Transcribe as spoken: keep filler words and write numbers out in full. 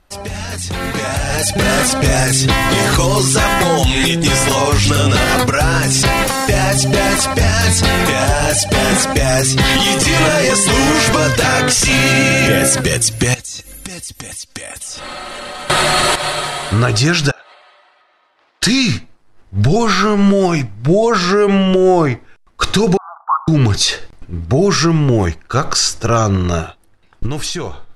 Пять, пять, пять, пять. Их запомнить несложно набрать. Пять, пять, пять, пять, пять, пять. Единая служба такси. Пять, пять, пять, пять, пять, пять. Надежда? Ты? Боже мой, боже мой. Кто бы мог подумать? Боже мой, как странно. Ну все.